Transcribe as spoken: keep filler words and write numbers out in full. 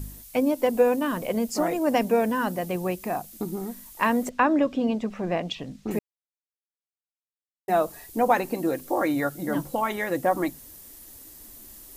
and yet they burn out. And it's right. only when they burn out that they wake up. Mm-hmm. And I'm looking into prevention. Mm-hmm. No, nobody can do it for you. Your, your no. employer, the government